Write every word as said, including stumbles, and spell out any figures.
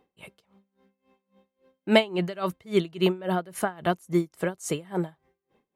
steg. Mängder av pilgrimer hade färdats dit för att se henne.